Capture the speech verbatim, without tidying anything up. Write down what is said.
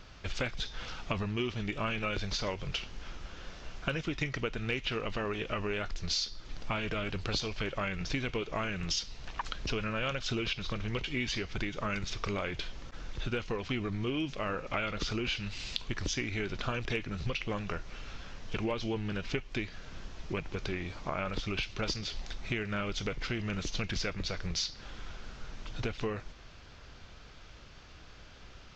effect of removing the ionizing solvent. And if we think about the nature of our, re our reactants, iodide and persulfate ions, these are both ions. So in an ionic solution it's going to be much easier for these ions to collide. So therefore if we remove our ionic solution, we can see here the time taken is much longer. It was one minute fifty with, with the ionic solution present. Here now it's about three minutes twenty-seven seconds. So therefore